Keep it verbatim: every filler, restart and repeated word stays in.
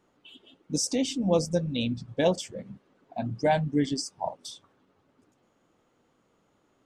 The station was then named Beltring and Grandbridge's Halt.